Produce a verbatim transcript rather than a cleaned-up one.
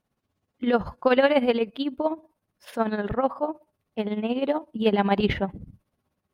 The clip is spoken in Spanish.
Los colores del equipo son el rojo, el negro y el amarillo.